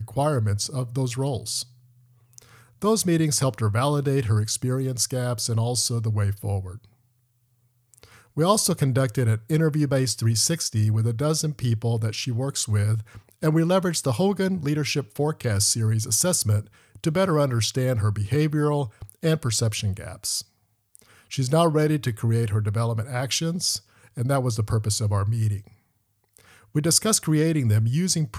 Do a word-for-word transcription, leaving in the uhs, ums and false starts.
requirements of those roles. Those meetings helped her validate her experience gaps and also the way forward. We also conducted an interview-based three sixty with a dozen people that she works with, and we leveraged the Hogan Leadership Forecast Series assessment to better understand her behavioral and perception gaps. She's now ready to create her development actions, and that was the purpose of our meeting. We discussed creating them using